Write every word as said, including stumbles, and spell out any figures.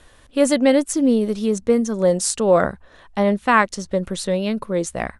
He has admitted to me that he has been to Lynn's store and in fact has been pursuing inquiries there.